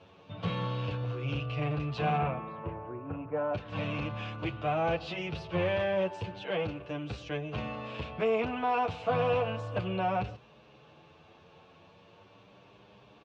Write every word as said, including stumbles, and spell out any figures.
Weekend jobs where we got paid, we'd buy cheap spirits and drink them straight. Me and my friends have nothing.